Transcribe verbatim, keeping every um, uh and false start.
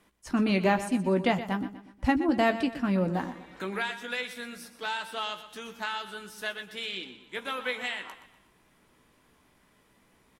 Samirgasi Bojatang, Tamudabdi Kanyola. Congratulations, class of two thousand seventeen. Give them a big hand.